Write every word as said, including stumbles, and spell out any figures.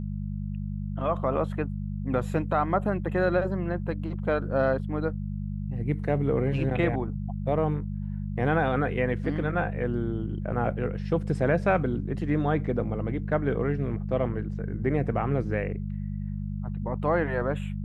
اه خلاص كده. بس انت عامة انت كده لازم ان انت تجيب كار... آه اسمه إيه ده، هجيب كابل تجيب اوريجينال يعني كيبل. محترم. يعني انا انا يعني الفكره ان امم انا ال... انا شفت سلاسه بالاتش دي ام اي كده، امال لما اجيب كابل اوريجينال محترم الدنيا هتبقى عامله ازاي؟ هتبقى طاير يا باشا.